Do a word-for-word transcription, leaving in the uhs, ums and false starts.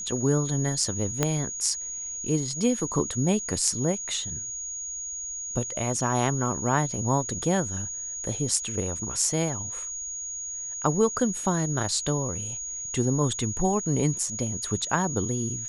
a wilderness of events, it is difficult to make a selection. But as I am not writing altogether the history of myself, I will confine my story to the most important incidents which I believe